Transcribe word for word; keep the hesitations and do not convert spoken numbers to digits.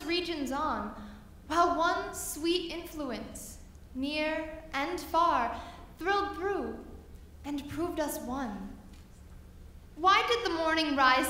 regions on, while one sweet influence, near and far, thrilled through and proved us one. Why did the morning rise